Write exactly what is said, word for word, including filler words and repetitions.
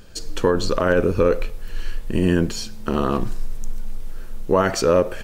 towards the eye of the hook and um, wax up